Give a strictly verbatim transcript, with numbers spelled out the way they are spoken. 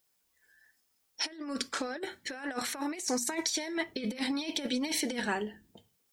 Helmut Kohl peut alors former son cinquième et dernier cabinet fédéral.